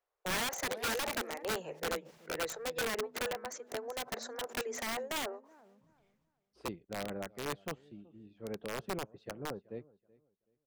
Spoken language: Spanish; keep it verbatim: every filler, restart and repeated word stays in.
Puede ser yo la que maneje, pero, pero eso me llevaría un problema si tengo una persona alcoholizada al lado. Sí, la verdad que eso sí, y sobre todo si el oficial lo detecta.